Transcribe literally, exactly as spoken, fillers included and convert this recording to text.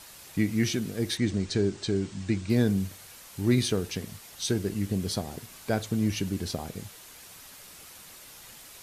You, you should, excuse me, to, to begin researching so that you can decide. That's when you should be deciding.